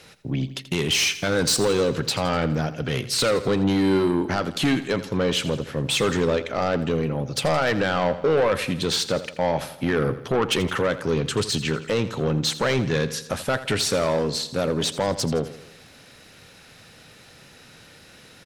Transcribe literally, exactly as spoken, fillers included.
week-ish, and then slowly over time that abates. So when you have acute inflammation, whether from surgery like I'm doing all the time now, or if you just stepped off your porch incorrectly and twisted your ankle and sprained it, effector cells that are responsible